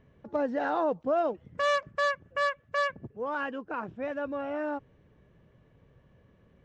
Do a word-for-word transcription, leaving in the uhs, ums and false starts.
Rapaziada, ó o pão. Porra, do café da manhã.